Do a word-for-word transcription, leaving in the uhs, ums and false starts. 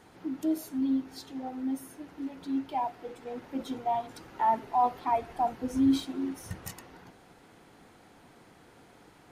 This leads to a miscibility gap between pigeonite and orchite compositions.